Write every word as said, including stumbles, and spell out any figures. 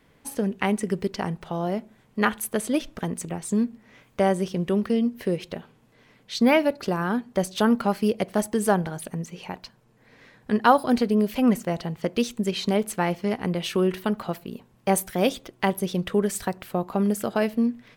Erste und einzige Bitte an Paul, nachts das Licht brennen zu lassen, da er sich im Dunkeln fürchte. Schnell wird klar, dass John Coffey etwas Besonderes an sich hat. Und auch unter den Gefängniswärtern verdichten sich schnell Zweifel an der Schuld von Coffey. Erst recht, als sich im Todestrakt Vorkommnisse häufen,